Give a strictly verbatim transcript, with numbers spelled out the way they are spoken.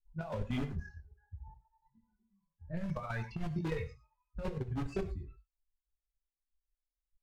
Technology, and by T B A Television Associates.